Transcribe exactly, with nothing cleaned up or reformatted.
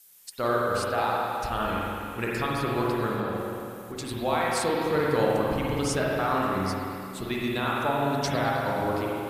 Start or stop time when it comes to working remote, which is why it's so critical for people to set boundaries so they do not fall in the trap of working